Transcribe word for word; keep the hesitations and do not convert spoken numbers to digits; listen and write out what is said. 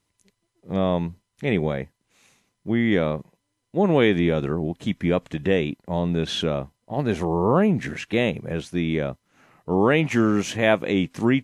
Um, anyway, we, uh, one way or the other, we'll keep you up to date on this, uh, on this Rangers game as the, uh, Rangers have a three